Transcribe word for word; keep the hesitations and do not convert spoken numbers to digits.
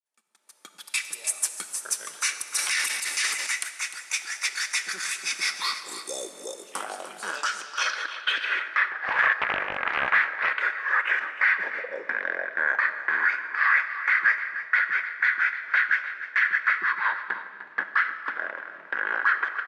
Yeah, perfect.